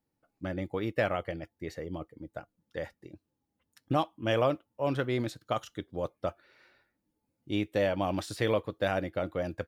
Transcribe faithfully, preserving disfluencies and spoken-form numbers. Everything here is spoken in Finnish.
me niin kuin itse rakennettiin se image, mitä tehtiin. No, meillä on, on se viimeiset kaksikymmentä vuotta I T-maailmassa silloin, kun tehdään ikään kuin